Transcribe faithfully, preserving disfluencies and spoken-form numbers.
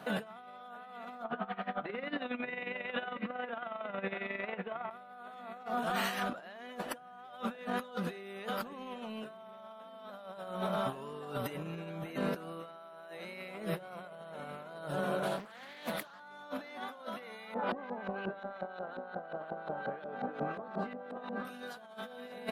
दिल मेरा भराएगा, मैं काबे को देखूंगा, वो दिन भी तो आएगा। काबे को देखूंगा, मुझको